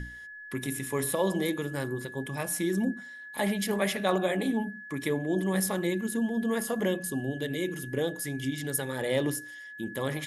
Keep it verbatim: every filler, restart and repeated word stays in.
Porque se for só os negros na luta contra o racismo, a gente não vai chegar a lugar nenhum. Porque o mundo não é só negros e o mundo não é só brancos. O mundo é negros, brancos, indígenas, amarelos. Então a gente